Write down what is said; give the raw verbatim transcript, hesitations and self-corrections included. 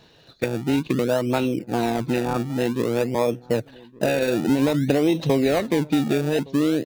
कह दी कि बड़ा मन अ, अपने आप में जो है बहुत अ, मतलब द्रवित हो गया, क्योंकि जो है इतनी